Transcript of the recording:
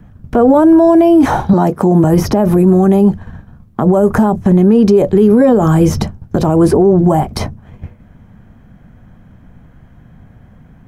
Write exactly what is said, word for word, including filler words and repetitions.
But one morning, like almost every morning, I woke up and immediately realized that I was all wet.